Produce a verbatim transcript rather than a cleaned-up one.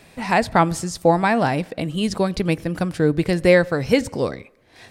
has promises for my life and he's going to make them come true because they are for his glory.